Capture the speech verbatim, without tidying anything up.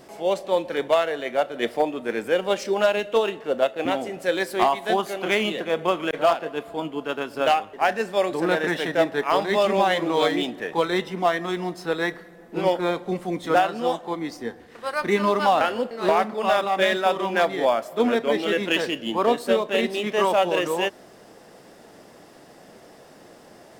A fost o întrebare legată de fondul de rezervă și una retorică. Dacă n-ați înțeles-o, evident că nu știe. A fost trei întrebări legate de fondul de rezervă. Da. Haideți, vă rog, domnule să ne respectăm. Am vă rog mai noi, colegii mai noi nu înțeleg nu. încă cum funcționează nu. o comisie. Prin urmare, dar nu fac un apel la dumneavoastră, domnule președinte, domnule președinte, vă rog să opriți microfonul.